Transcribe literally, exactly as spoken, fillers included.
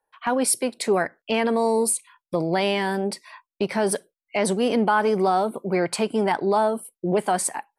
how we speak to our animals, the land, because as we embody love, we're taking that love with us